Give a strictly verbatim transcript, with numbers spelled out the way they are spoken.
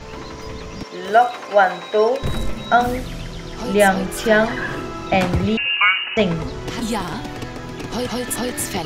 Lock Wan To, Ang Liang Qiang, and Li Xing. Ja, Holz, Holzfäller.